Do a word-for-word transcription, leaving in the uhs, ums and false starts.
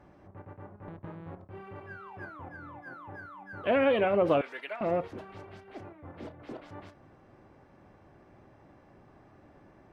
Ja, genau, das habe ich mir gedacht.